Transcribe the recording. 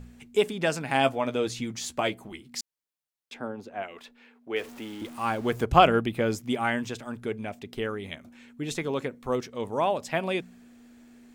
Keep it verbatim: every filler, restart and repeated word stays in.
if he doesn't have one of those huge spike weeks. Turns out with the uh, with the putter because the irons just aren't good enough to carry him. We just take a look at approach overall. It's Henley.